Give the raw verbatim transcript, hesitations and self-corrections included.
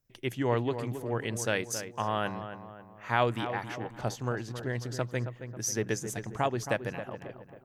if you are looking for insights on how the actual customer is experiencing something, this is a business that can probably step in and help you.